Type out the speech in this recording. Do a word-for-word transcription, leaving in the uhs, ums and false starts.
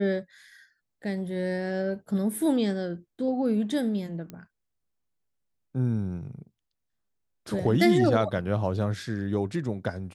是感觉可能负面的多过于正面的吧。嗯，对，回忆一下，但是我感觉好像是有这种感